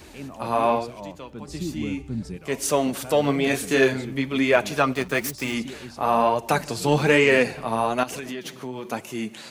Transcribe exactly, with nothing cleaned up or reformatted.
A vždy to poteší, keď som v tom mieste v Biblii a čítam tie texty, a takto zohreje a na srdiečku taký